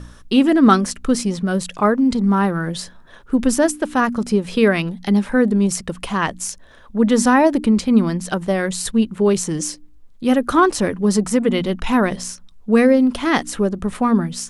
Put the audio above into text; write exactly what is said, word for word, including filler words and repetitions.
even amongst Pussy's most ardent admirers, who possess the faculty of hearing and have heard the music of cats, would desire the continuance of their sweet voices. Yet a concert was exhibited at Paris, wherein cats were the performers.